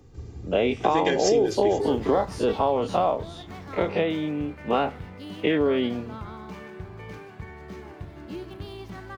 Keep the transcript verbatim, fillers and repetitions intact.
They are also on drugs at Howard's house. Cocaine, meth, heroin.